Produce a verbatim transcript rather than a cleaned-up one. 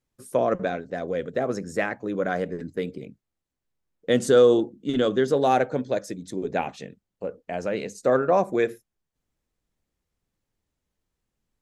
thought about it that way, but that was exactly what I had been thinking. And so, you know, there's a lot of complexity to adoption. But as I started off with,